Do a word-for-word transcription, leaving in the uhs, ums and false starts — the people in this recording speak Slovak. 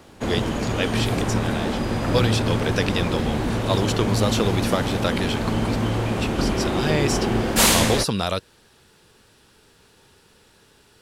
Je lepšie, keď sa nenáješ. Hovorím, že dobre, tak idem domov. Ale už tomu začalo byť fakt, že také, že koľko musím sa nájsť. A bol som na rade.